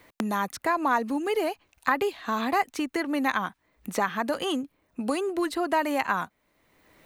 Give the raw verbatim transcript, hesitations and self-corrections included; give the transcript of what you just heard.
ᱱᱟᱡᱠᱟ ᱢᱟᱞᱵᱷᱩᱢᱤ ᱨᱮ ᱟᱹᱰᱤ ᱦᱟᱦᱟᱲᱟᱜ ᱪᱤᱛᱟᱹᱨ ᱢᱮᱱᱟᱜᱼᱟ ᱡᱟᱦᱟᱸ ᱫᱚ ᱤᱧ ᱵᱟᱹᱧ ᱵᱩᱡᱷᱟᱹᱣ ᱫᱟᱲᱮᱭᱟᱜᱼᱟ ᱾